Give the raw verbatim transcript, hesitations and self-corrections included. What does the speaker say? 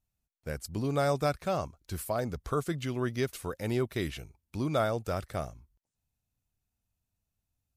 That's Blue Nile dot com to find the perfect jewelry gift for any occasion. Blue Nile dot com.